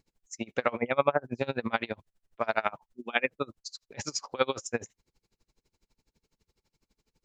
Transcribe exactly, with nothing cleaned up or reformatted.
Sí, pero me llama más la atención el de Mario para jugar estos, estos juegos. es-